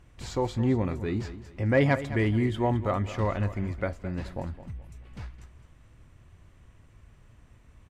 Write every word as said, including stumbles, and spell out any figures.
to source a new one of these. It may have to be a used one, but I'm sure anything is better than this one.